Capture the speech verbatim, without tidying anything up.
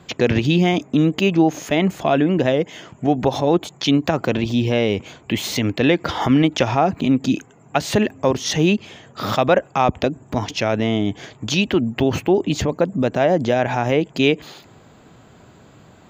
कर रही हैं, इनके जो फ़ैन फॉलोइंग है वो बहुत चिंता कर रही है। तो इससे मुतल्लिक़ हमने चाहा कि इनकी असल और सही ख़बर आप तक पहुंचा दें। जी तो दोस्तों, इस वक्त बताया जा रहा है कि